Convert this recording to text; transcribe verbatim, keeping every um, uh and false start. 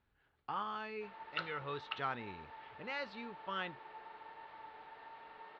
I am your host, Johnny, and as you find